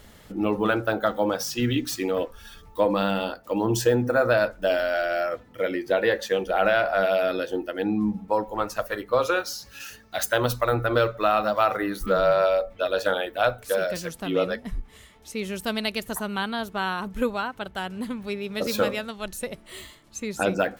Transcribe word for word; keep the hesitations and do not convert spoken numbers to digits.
no el volem tancar com a cívic, sinó com a com un centre de, de realitzar-hi accions. Ara eh, l'Ajuntament vol començar a fer-hi coses. Estem esperant també el pla de barris de, de la Generalitat, que, sí, que s'activa de... Sí, justament aquesta setmana es va aprovar, per tant, vull dir, més Això. immediat no pot ser. Sí, sí. Exacte.